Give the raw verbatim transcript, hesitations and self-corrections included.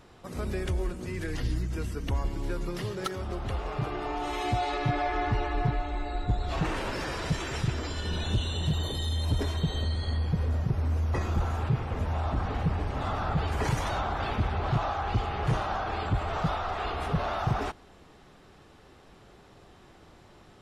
ਥੱਲੇ ਰੋਲਦੀ ਰਹੀ ਜਜ਼ਬਾਤ ਜਦੋਂ ਰੋਲੇ ਉਦੋਂ